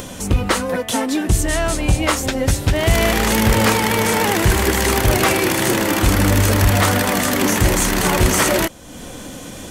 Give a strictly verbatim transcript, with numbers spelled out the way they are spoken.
Can you tell me, is this fair? Is this how we say?